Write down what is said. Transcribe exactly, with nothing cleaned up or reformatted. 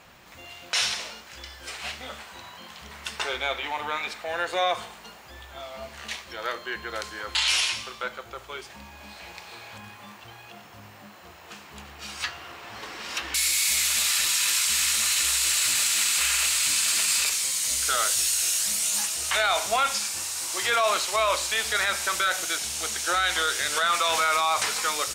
Okay, now do you want to round these corners off? Uh, yeah, that would be a good idea. Put it back up there, please. Okay. Now, once we get all this well, Steve's going to have to come back with this with the grinder and round all that off. It's going to look